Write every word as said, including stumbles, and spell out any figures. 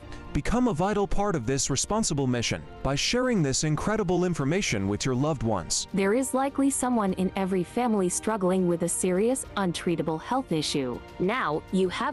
Become a vital part of this responsible mission by sharing this incredible information with your loved ones. There is likely someone in every family struggling with a serious, untreatable health issue. Now, you have